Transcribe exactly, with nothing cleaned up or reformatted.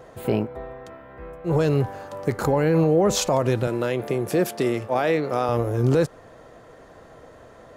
I think. When the Korean War started in nineteen fifty, I uh, enlisted